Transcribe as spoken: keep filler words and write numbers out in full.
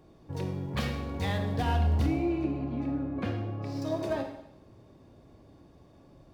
And I need you so bad.